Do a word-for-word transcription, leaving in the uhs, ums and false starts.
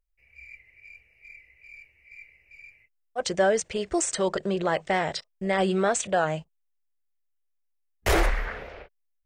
What do those people talk at me like that? Now you must die.